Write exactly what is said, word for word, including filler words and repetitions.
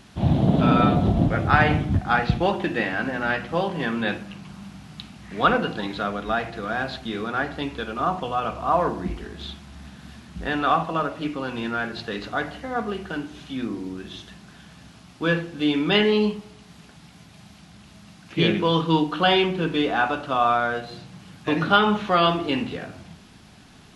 Uh, but I, I spoke to Dan, and I told him that one of the things I would like to ask you, and I think that an awful lot of our readers and an awful lot of people in the United States are terribly confused with the many people who claim to be avatars, who come from India.